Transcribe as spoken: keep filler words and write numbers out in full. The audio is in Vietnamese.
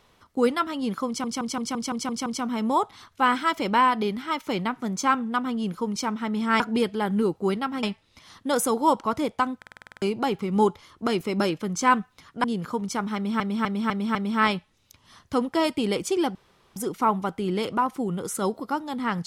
Cuối năm hai nghìn không trăm hai mươi mốt và hai phẩy ba đến hai phẩy năm phần trăm năm hai nghìn không trăm hai mươi hai, đặc biệt là nửa cuối năm hai nghìn. Nợ xấu gộp có thể tăng tới bảy phẩy một đến bảy phẩy bảy phần trăm năm hai nghìn không trăm hai mươi hai. Thống kê tỷ lệ trích lập dự phòng và tỷ lệ bao phủ nợ xấu của các ngân hàng